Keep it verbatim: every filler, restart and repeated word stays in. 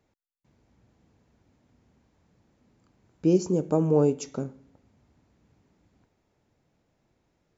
песня помоечка